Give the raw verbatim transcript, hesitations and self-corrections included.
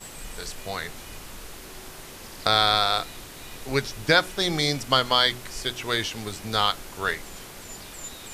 at this point. Uh, which definitely means my mic situation was not great.